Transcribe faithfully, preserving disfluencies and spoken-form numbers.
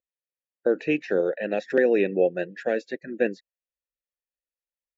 Her teacher, an Australian woman, tries to convince